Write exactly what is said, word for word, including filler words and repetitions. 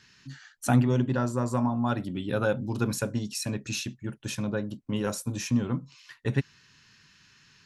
Sanki böyle biraz daha zaman var gibi, ya da burada mesela bir iki sene pişip yurt dışına da gitmeyi aslında düşünüyorum. E peki